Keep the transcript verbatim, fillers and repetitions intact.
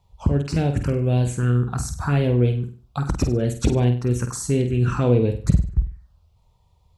Her character was an aspiring actress trying to succeed in Hollywood.